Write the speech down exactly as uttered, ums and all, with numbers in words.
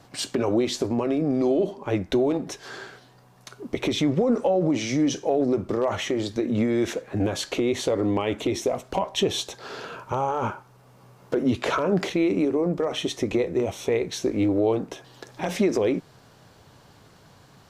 it's been a waste of money? No, I don't. Because you won't always use all the brushes that you've, in this case, or in my case, that I've purchased. Ah, but you can create your own brushes to get the effects that you want. If you'd like,